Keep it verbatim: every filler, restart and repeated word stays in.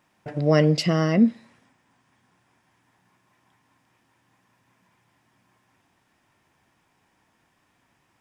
one time.